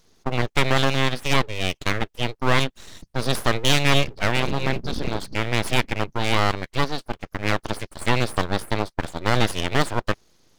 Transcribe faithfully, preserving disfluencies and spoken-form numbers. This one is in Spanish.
con el tema de la universidad y dedicarle tiempo a él. Entonces también él, había momentos en los que él me decía que no podía darme clases porque tenía otras situaciones, tal vez temas personales y demás, o